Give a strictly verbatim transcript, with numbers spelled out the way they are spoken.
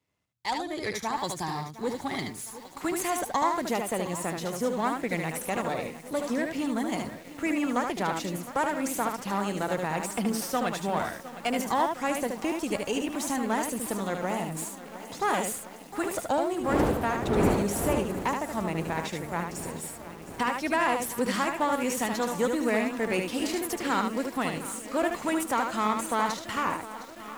Elevate your travel style with Quince. Quince has all the jet-setting essentials you'll want for your next getaway, like European linen, premium luggage options, buttery soft Italian leather bags, and so much more. And is all priced at fifty to eighty percent less than similar brands. Plus, Quince only works with factories that use safe and ethical manufacturing practices. Pack your bags with high-quality essentials you'll be wearing for vacations to come with Quince. Go to quince dot com slash pack